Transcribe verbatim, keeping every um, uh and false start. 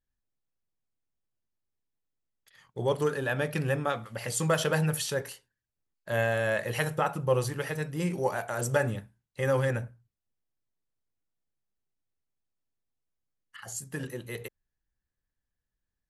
وبرضو الاماكن اللي هم بحسهم بقى شبهنا في الشكل، آه الحتت بتاعت البرازيل والحتت دي واسبانيا هنا وهنا. حسيت